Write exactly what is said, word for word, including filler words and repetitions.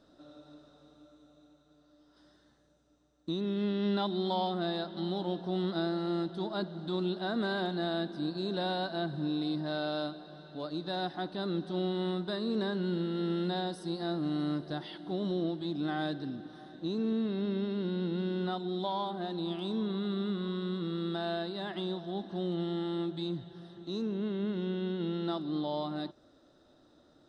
إن الله يأمركم أن تؤدوا الأمانات إلى أهلها وإذا حكمتم بين الناس أن تحكموا بالعدل إن الله نعما يعظكم به إن الله